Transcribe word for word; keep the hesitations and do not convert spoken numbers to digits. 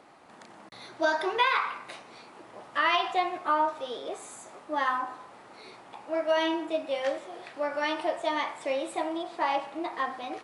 Welcome back! I've done all these. Well, we're going to do, we're going to cook them at three seventy-five in the oven.